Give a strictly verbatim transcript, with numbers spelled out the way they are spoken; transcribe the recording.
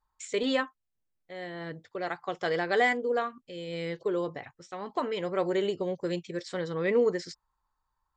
eh, con la raccolta della calendula, e quello vabbè costava un po' meno, però pure lì comunque venti persone sono venute, sono